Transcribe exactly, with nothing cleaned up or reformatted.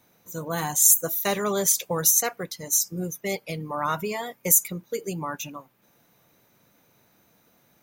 Nevertheless, the federalist or separatist movement in Moravia is completely marginal.